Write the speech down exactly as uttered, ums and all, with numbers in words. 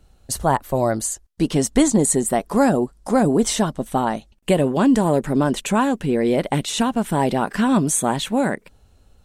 platforms. Because businesses that grow, grow with Shopify. Get a one dollar per month trial period at shopify.com slash work.